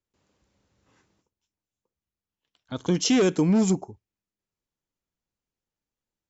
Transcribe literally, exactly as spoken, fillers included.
отключи эту музыку